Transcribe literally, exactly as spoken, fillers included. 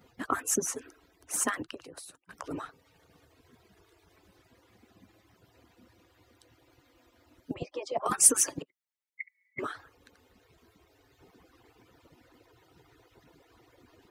ve ansızın sen geliyorsun aklıma. Bir gece ansızın aklıma.